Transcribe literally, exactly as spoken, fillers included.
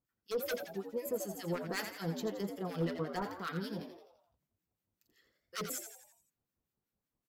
Este de putință să se vorbească încet despre un lepădat ca mine? Îți